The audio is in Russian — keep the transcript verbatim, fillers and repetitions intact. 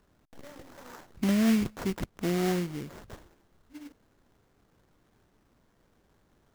мультик поезд